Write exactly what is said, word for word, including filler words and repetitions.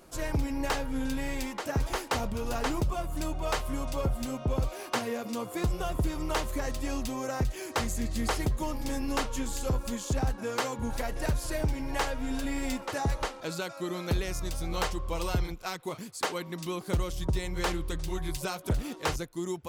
Мы навели так, та была любовь, любовь, любовь, любовь. А я вновь и вновь и вновь ходил дурак. Тысячи секунд, минут, часов, ища дорогу, хотя все меня вели так. Я закурю на лестнице, ночью парламент Аква. Сегодня был хороший день, верю, так будет завтра. Я закурю